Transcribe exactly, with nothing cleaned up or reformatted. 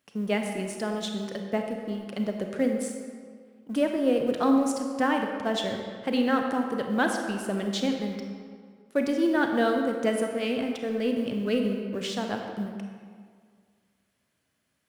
can guess the astonishment of Bécafigue and of the prince. Guerrier would almost have died of pleasure had he not thought that it must be some enchantment. For did he not know that Désirée and her lady-in-waiting were shut up in the